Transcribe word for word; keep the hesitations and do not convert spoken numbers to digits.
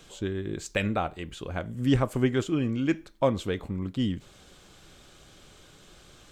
standard episode her. Vi har forviklet os ud i en lidt åndssvag kronologi.